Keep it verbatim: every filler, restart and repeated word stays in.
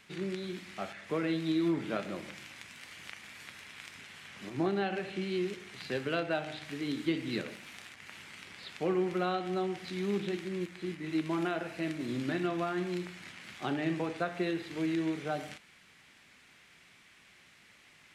a školení úřadu. V monarchii se vladařství dědilo. Spoluvládnoucí úředníci byli monarchem jmenováni, anebo také svůj úřad